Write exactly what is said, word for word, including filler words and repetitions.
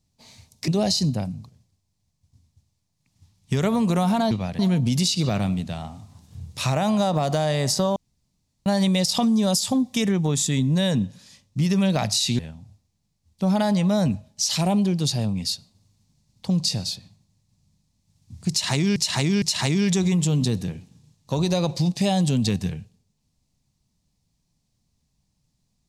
기도하신다는 거예요. 여러분 그런 하나님을 믿으시기 바랍니다. 바람과 바다에서 하나님의 섭리와 손길을 볼 수 있는 믿음을 가지시기 해요. 또 하나님은 사람들도 사용해서 통치하세요. 그 자율, 자율, 자율적인 존재들, 거기다가 부패한 존재들,